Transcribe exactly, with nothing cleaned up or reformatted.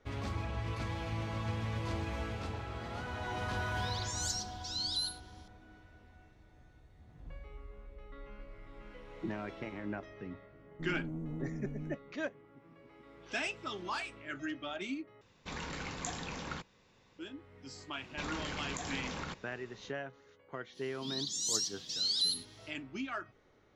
No, I can't hear nothing. Good. Good. Thank the light, everybody. This is my hetero life name. Batty the Chef, Parched Ailman, or just Justin. And we are